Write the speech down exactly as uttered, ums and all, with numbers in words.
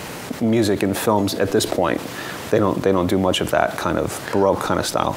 music and films at this point. They don't, they don't do much of that kind of Baroque kind of style.